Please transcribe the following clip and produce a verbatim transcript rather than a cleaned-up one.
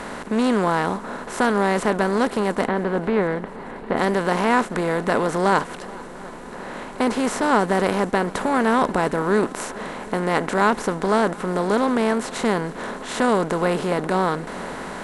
Meanwhile, Sunrise had been looking at the end of the beard, the end of the half-beard that was left. And he saw that it had been torn out by the roots, and that drops of blood from the little man's chin showed the way he had gone.